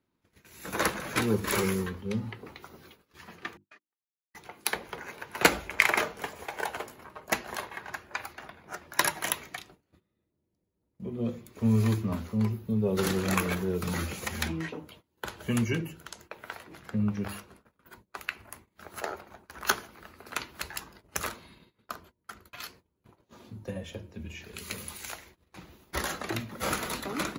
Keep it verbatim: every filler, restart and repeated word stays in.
Evet, oldu. Bu da kunjutla. Kunjutla da Azərbaycan yazılmış. Küncüt. Küncüt. Dəhşətli bir şeydir.